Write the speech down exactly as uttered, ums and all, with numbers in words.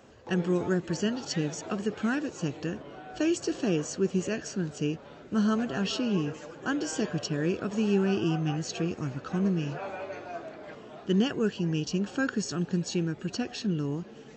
and brought representatives of the private sector face-to-face with His Excellency Mohammed Al-Shihhi, Under-Secretary of the U A E Ministry of Economy. The networking meeting focused on consumer protection law